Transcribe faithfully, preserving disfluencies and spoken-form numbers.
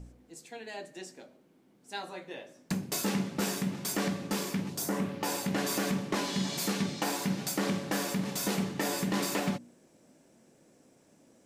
is Trinidad's disco. Sounds like this.